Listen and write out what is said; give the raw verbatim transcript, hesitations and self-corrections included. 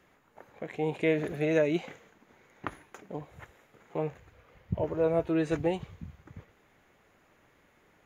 Pra quem quer ver aí. Então, uma obra da natureza bem